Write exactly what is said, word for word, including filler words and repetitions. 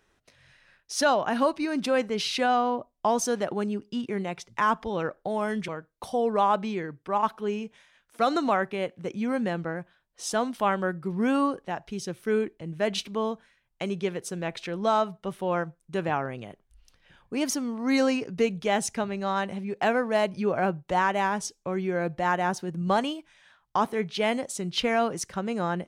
So I hope you enjoyed this show. Also, that when you eat your next apple or orange or kohlrabi or broccoli from the market, that you remember some farmer grew that piece of fruit and vegetable, and you give it some extra love before devouring it. We have some really big guests coming on. Have you ever read You Are a Badass or You're a Badass with Money? Author Jen Sincero is coming on